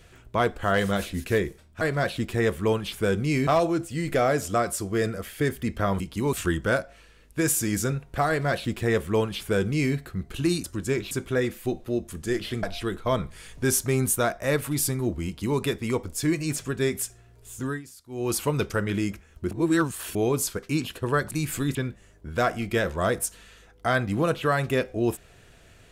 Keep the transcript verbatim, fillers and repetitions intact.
by Parimatch U K. Parimatch U K have launched their new How Would You Guys Like to Win a fifty pound your free bet? This season, Parimatch U K have launched their new complete prediction to play football prediction Patrick Hunt. This means that every single week you will get the opportunity to predict three scores from the Premier League with rewards for each correctly three that you get right, and you want to try and get all